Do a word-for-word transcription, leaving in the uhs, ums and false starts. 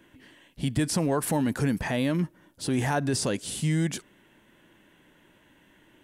he did some work for him and couldn't pay him. So he had this like huge